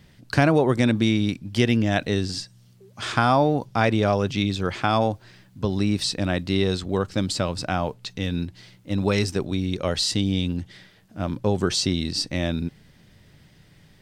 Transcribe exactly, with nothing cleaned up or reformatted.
kind of what we're going to be getting at is how ideologies or how beliefs and ideas work themselves out in in ways that we are seeing um, overseas. And